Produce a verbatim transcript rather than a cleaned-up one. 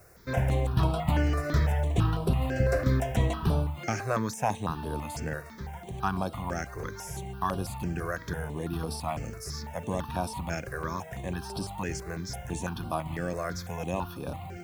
Ahlan wa sahlan, dear listener. I'm Michael Rakowitz, artist and director of Radio Silence, a broadcast about Iraq and its displacements presented by Mural Arts Philadelphia.